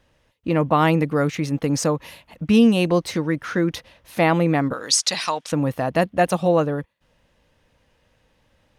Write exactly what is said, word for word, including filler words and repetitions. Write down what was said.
you know, buying the groceries and things. So being able to recruit family members to help them with that, that that's a whole other